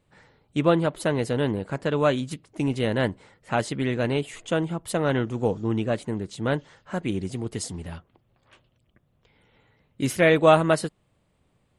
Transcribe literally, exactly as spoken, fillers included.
이번 협상에서는 카타르와 이집트 등이 제안한 사십 일간의 휴전 협상안을 두고 논의가 진행됐지만 합의에 이르지 못했습니다. 이스라엘과 하마스